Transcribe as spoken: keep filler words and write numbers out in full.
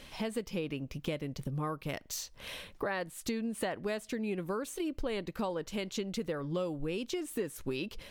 hesitating to get into the market. Grad students at Western University plan to call attention to their low wages this week.